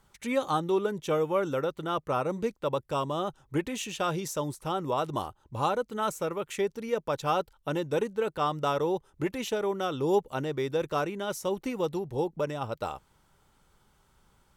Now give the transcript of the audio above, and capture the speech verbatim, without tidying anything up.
રાષ્ટ્રીય આંદોલન ચળવળ લડતના પ્રારંભિક તબક્કામાં બ્રિટિશશાહી સંસ્થાનવાદમાં ભારતના સર્વક્ષેત્રીય પછાત અને દરિદ્ર કામદારો બ્રિટિશરોના લોભ અને બેદરકારીના સૌથી વધુ ભોગ બન્યા હતા.